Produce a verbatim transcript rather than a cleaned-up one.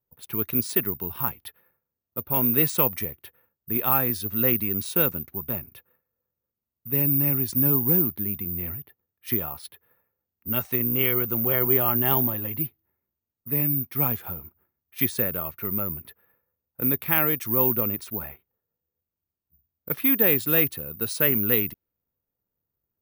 to a considerable height. Upon this object the eyes of lady and servant were bent. "Then there is no road leading near it?" she asked. "Nothing nearer than where we are now, my lady." "Then drive home," she said after a moment, and the carriage rolled on its way. A few days later, the same lady